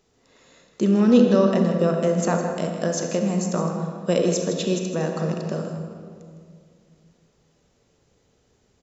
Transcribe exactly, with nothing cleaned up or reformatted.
The morning though Annabelle ends up at a second-hand store where it's purchased by a collector.